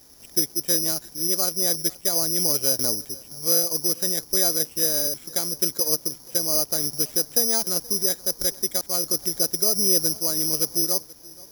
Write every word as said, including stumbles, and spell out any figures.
których uczelnia, nieważne jakby chciała, nie może nauczyć. W ogłoszeniach pojawia się, szukamy tylko osób z trzema latami doświadczenia. Na studiach ta praktyka trwa tylko kilka tygodni, ewentualnie może pół roku.